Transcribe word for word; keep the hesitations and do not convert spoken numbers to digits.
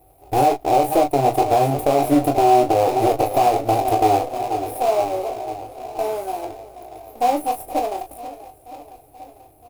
Well, that's something that the brain tells you to do, but you have to fight not to do it. So, um, there's this